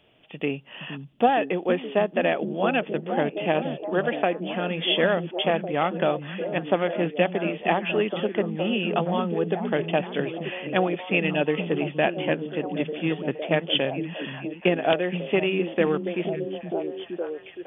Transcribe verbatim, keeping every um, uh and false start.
custody. But it was said that at one of the protests, Riverside County Sheriff Chad Bianco and some of his deputies actually took a knee along with the protesters. And we've seen in other cities that tends to diffuse the tension. In other cities, there were peaceful